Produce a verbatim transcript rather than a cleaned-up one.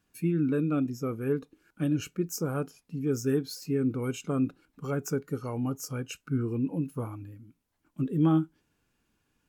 vielen Ländern dieser Welt eine Spitze hat, die wir selbst hier in Deutschland bereits seit geraumer Zeit spüren und wahrnehmen. Und immer,